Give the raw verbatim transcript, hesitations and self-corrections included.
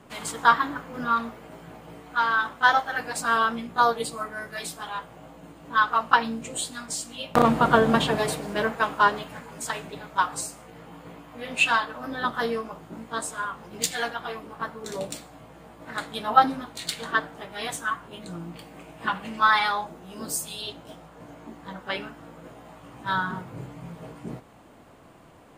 Nagsitahan ako ng uh, para talaga sa mental disorder guys, para uh, pampa-induce ng sleep, pampakalma siya guys kung meron kang panic at anxiety attacks. Yun siya, doon na lang kayo magpunta sa, kung hindi talaga kayo makadulog at ginawa nyo na lahat kagaya sa akin, chamomile, music, ano pa yun, uh,